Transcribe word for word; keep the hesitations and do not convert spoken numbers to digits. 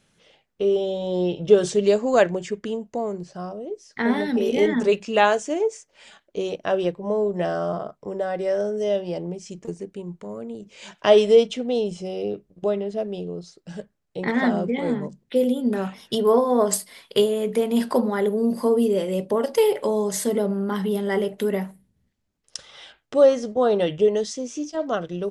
Eh, yo solía jugar mucho ping pong, ¿sabes? Como Ah, que mira. entre clases eh, había como una, un área donde habían mesitas de ping pong y ahí de hecho me hice buenos amigos en Ah, cada mira, juego. qué lindo. ¿Y vos eh, tenés como algún hobby de deporte o solo más bien la lectura? Pues bueno, yo no sé si llamarlo